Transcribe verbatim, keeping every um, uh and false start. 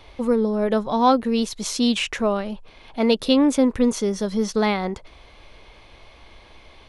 overlord of all Greece, besieged Troy, and the kings and princes of his land.